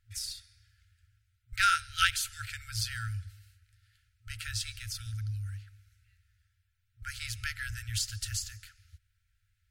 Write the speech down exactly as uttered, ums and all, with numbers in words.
God likes working with zero because he gets all the glory. But he's bigger than your statistic.